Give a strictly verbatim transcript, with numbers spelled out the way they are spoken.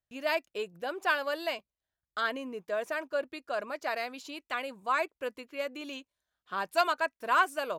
गिरायक एकदम चाळवल्लें, आनी नितळसाण करपी कर्मचाऱ्यांविशीं तांणी वायट प्रतिक्रिया दिली हाचो म्हाका त्रास जालो.